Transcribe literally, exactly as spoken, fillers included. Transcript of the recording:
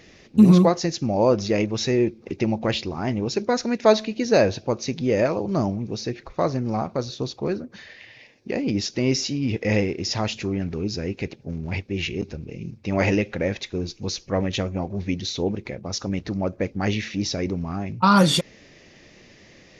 Uhum. Uns quatrocentos mods, e aí você tem uma questline, você basicamente faz o que quiser, você pode seguir ela ou não, e você fica fazendo lá, faz as suas coisas, e é isso. Tem esse, é, esse Rasturian dois aí, que é tipo um R P G também, tem o Herlecraft, que você provavelmente já viu algum vídeo sobre, que é basicamente o modpack mais difícil aí do Mine. Ah, já.